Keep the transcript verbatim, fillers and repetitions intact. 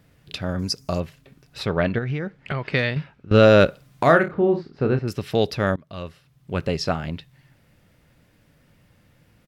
terms of surrender here. Okay. The articles, so this is the full term of what they signed.